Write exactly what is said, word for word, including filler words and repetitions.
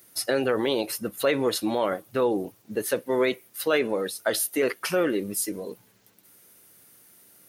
Undermix the flavors more, though the separate flavors are still clearly visible.